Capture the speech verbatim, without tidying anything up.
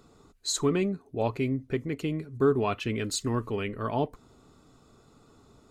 Swimming, walking, picnicking, birdwatching and snorkeling are all